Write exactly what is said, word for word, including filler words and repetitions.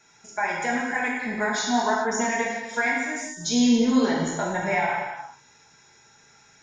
by Democratic Congressional Representative Francis G. Newlands of Nevada.